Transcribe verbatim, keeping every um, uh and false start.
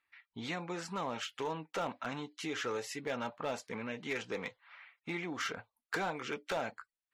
Я бы знала, что он там, а не тешила себя напрасными надеждами. Илюша, как же так?